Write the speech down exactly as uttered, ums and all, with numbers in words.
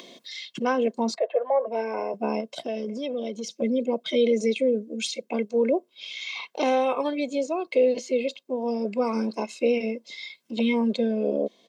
Là, je pense que tout le monde va va être, heu, libre et disponible après les études ou je sais pas, le boulot, heu, en lui disant que c'est juste pour, heu, boire un café, rien de